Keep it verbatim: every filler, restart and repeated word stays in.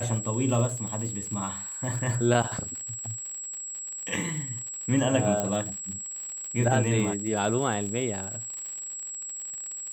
عشان طويلة بس محدش بيسمعها. لا مين قالك ما آه، طلعش؟ جبت لا منين دي المعلومة؟ دي معلومة علمية.